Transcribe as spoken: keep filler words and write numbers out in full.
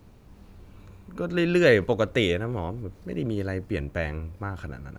ก็เรื่อยๆปกตินะหมอไม่ได้มีอะไรเปลี่ยนแปลงมากขนาดนั้น